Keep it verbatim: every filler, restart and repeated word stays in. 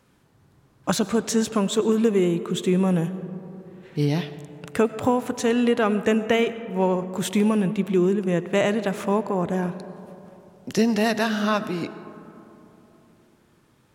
Og så på et tidspunkt, så udleverer I kostymerne. Ja. Kan du ikke prøve at fortælle lidt om den dag, hvor kostymerne de bliver udleveret? Hvad er det, der foregår der? Den dag, der har vi